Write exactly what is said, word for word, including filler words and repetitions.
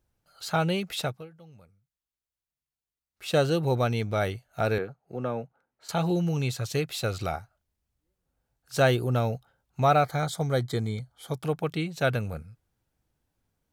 सानै फिसाफोर दंमोन। फिसाजो भबानी बाई आरो उनाव शाहू मुंनि सासे फिसाज्ला, जाय उनाव माराठा साम्रायजोनि छत्रपति जादोंमोन।